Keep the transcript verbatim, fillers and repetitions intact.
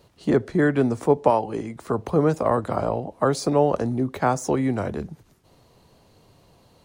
He appeared in the Football League for Plymouth Argyle, Arsenal and Newcastle United.